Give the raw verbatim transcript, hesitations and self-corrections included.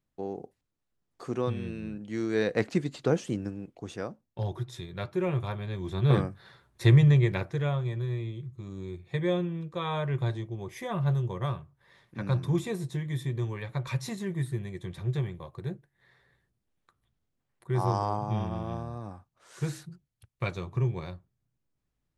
뭐 음. 그런 류의 액티비티도 할 수 있는 곳이야? 어, 그치. 나트랑을 가면은 우선은 응. 재밌는 게 나트랑에는 그 해변가를 가지고 뭐 휴양하는 거랑 약간 음. 도시에서 즐길 수 있는 걸 약간 같이 즐길 수 있는 게 좀 장점인 것 같거든? 그래서 뭐, 음, 음, 음. 아. 그래서, 맞아. 그런 거야.